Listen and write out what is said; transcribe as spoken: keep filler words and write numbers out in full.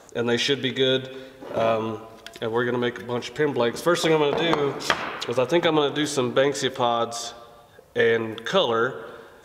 and they should be good. Um, and we're gonna make a bunch of pin blanks. First thing I'm gonna do is I think I'm gonna do some Banksia pods and color